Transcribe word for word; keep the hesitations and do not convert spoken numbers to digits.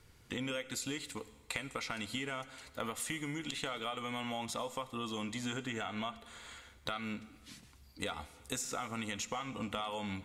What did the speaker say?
Indirektes Licht kennt wahrscheinlich jeder, ist einfach viel gemütlicher, gerade wenn man morgens aufwacht oder so und diese Hütte hier anmacht, dann ja, ist es einfach nicht entspannt und darum